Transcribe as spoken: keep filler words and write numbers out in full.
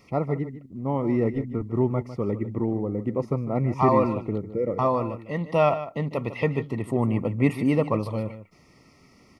مش عارف اجيب نوع ايه، اجيب برو ماكس ولا اجيب برو ولا اجيب اصلا انهي سيريز هقول لك وكده، انت ايه رايك؟ هقول لك انت انت بتحب التليفون يبقى كبير في ايدك ولا صغير؟